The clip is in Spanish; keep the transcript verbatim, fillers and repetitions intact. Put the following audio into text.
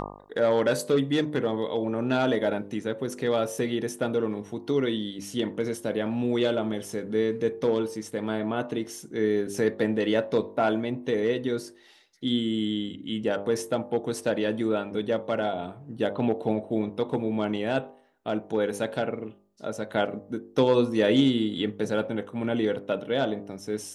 ahora estoy bien, pero a a uno nada le garantiza pues que va a seguir estándolo en un futuro y siempre se estaría muy a la merced de, de todo el sistema de Matrix, eh, se dependería totalmente de ellos y, y ya pues tampoco estaría ayudando ya para, ya como conjunto, como humanidad, al poder sacar, a sacar de todos de ahí y empezar a tener como una libertad real. Entonces